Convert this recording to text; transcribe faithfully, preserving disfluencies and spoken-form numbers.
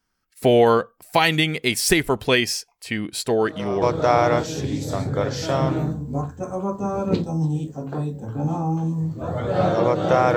for finding a safer place to store your